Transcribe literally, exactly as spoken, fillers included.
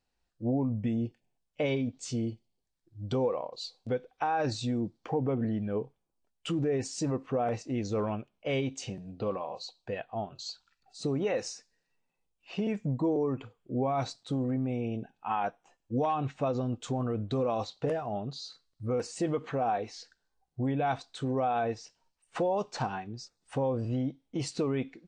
would be eighty dollars. But as you probably know, today's silver price is around eighteen dollars per ounce. So yes, if gold was to remain at one thousand two hundred dollars per ounce, the silver price will have to rise four times for the historic